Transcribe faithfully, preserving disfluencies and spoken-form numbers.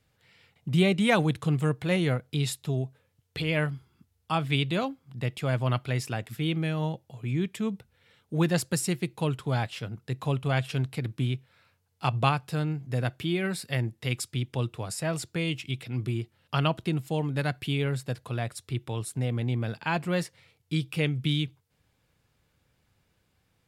The idea with ConvertPlayer is to pair a video that you have on a place like Vimeo or YouTube with a specific call to action. The call to action can be a button that appears and takes people to a sales page. It can be an opt-in form that appears that collects people's name and email address. It can be